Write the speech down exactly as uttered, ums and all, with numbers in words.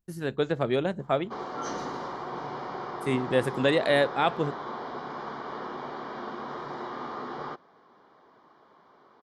¿Sí ¿te acuerdas de Fabiola, de Fabi? Sí, de la secundaria. Eh, ah, pues